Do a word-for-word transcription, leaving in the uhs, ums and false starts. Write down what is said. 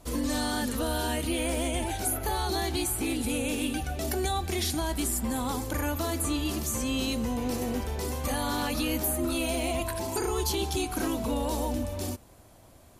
На дворе стало веселей, к нам пришла весна, проводив зиму. Тает снег, ручейки кругом,